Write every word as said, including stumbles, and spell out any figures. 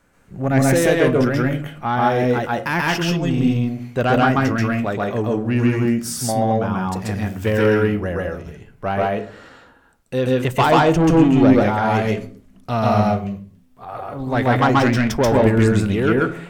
When, when I say I don't, I don't drink, drink I, I actually mean that, that I might drink like, like a really small amount and, and very rarely, right? If, if, if I, I told you like I, um, uh, like, like I might drink twelve beers in a year,